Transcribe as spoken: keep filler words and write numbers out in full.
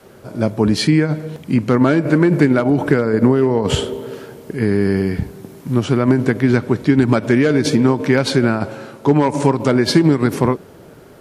La policía y permanentemente en la búsqueda de nuevos, eh, no solamente aquellas cuestiones materiales, sino que hacen a cómo fortalecemos y reforzamos